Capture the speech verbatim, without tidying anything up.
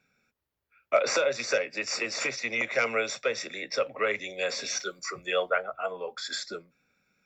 Uh, so as you say, it's it's fifty new cameras. Basically, it's upgrading their system from the old analog system